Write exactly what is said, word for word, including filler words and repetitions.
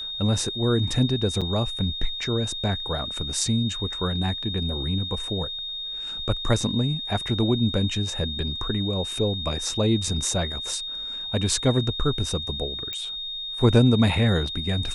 unless it were intended as a rough and picturesque background for the scenes which were enacted in the arena before it. But presently, after the wooden benches had been pretty well filled by slaves and Sagoths, I discovered the purpose of the boulders, for then the Mahars began to